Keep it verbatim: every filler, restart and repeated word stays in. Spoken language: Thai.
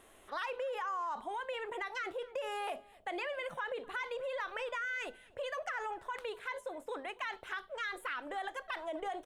ไล่บีออกเพราะว่าบีเป็นพนักงานที่ดีแต่นี่มันเป็นความผิดพลาดที่พี่รับไม่ได้พี่ต้องการลงโทษบีขั้นสูงสุดด้วยการพักงานสามเดือนแล้วก็ตัดเงินเดือน